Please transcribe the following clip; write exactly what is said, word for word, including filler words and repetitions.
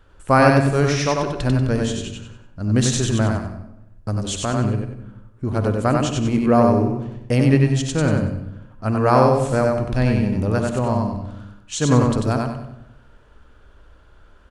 fired the first shot at ten paces and missed his man, and the Spaniard, who had advanced to meet Raoul, aimed in his turn, and Raoul felt a pain in the left arm, similar to that